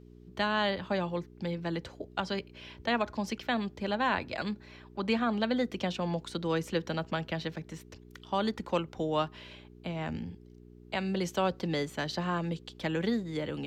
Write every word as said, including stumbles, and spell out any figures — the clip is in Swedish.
där har jag hållit mig väldigt hårt. Alltså, där har jag varit konsekvent hela vägen. Och det handlar väl lite kanske om också då i slutändan att man kanske faktiskt har lite koll på... Eh, Emily sa till mig så här, så här mycket kalorier